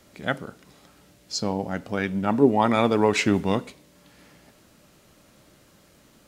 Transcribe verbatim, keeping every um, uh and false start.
ever. So I played number one out of the Roshu book.